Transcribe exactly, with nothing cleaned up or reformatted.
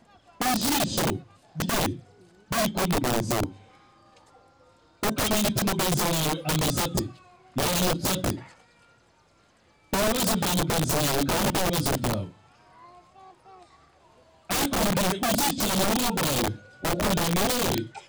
ijisho rye bari kuri mugenzi we ukamenya iti mugenzi wawe ameze ate yaramutse ate ibibazo bya mugenzi wawe kandi ibibazo byawe ariko mu gihe ushyikira mu rugo rwawe ukunda nawe